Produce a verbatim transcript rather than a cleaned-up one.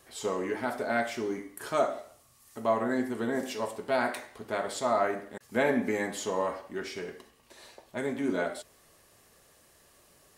So you have to actually cut about an eighth of an inch off the back, put that aside, and then bandsaw your shape. I didn't do that.